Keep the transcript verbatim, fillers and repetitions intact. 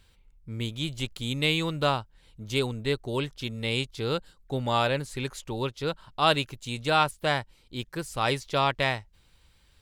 मिगी जकीन नेईं होंदा जे उं'दे कोल चेन्नई च कुमारन सिल्क स्टोर च हर इक चीजा आस्तै इक साइज़ चार्ट है।